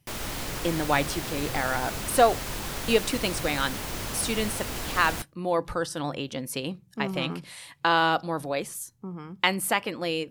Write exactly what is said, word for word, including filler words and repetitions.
in the Y two K era. So you have two things going on. Students have more personal agency, I mm-hmm. think, uh, more voice. Mm-hmm. And secondly,